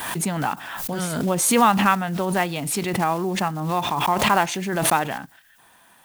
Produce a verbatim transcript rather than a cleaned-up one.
境的。我、嗯、我希望他们都在演戏这条路上能够好好踏踏实实的发展。